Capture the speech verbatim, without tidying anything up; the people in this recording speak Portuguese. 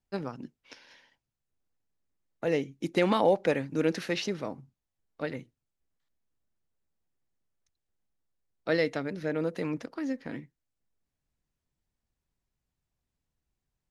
Reservada. Olha aí. E tem uma ópera durante o festival. Olha aí. Olha aí, tá vendo? Verona tem muita coisa, cara.